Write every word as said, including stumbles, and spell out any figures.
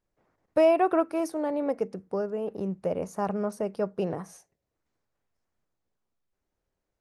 pero creo que es un anime que te puede interesar, no sé qué opinas.